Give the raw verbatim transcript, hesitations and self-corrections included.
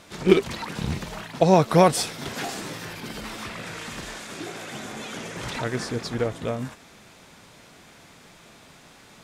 Oh Gott. Tag ist jetzt wieder lang.